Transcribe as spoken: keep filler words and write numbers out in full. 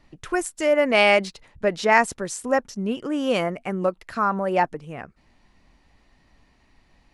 twisted and edged, but Jasper slipped neatly in and looked calmly up at him.